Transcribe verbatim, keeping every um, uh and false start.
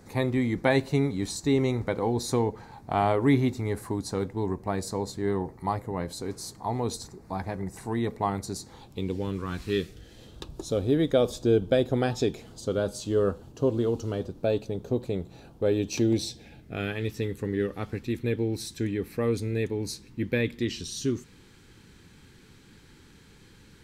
can do your baking, your steaming, but also uh, reheating your food, so it will replace also your microwave. So it's almost like having three appliances in the one right here. So here we got the Bake-O-Matic, so that's your totally automated baking and cooking, where you choose uh, anything from your aperitif nibbles to your frozen nibbles, your baked dishes, soup.